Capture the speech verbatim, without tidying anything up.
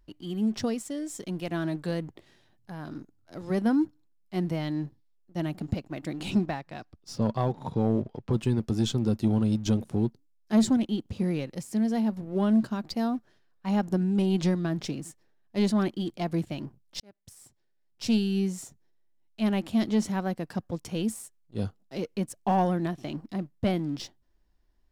eating choices and get on a good um, rhythm, and then then I can pick my drinking back up. So alcohol put you in a position that you want to eat junk food? I just want to eat, period. As soon as I have one cocktail, I have the major munchies. I just want to eat everything. Chips, cheese, and I can't just have like a couple tastes. Yeah. It, it's all or nothing. I binge.